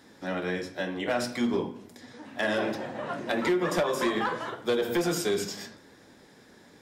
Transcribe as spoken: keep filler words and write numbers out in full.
nowadays, and you ask Google, and, and Google tells you that a physicist